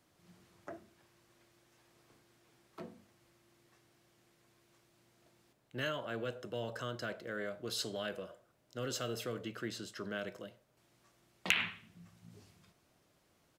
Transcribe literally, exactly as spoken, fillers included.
Now I wet the ball contact area with saliva. Notice how the throw decreases dramatically.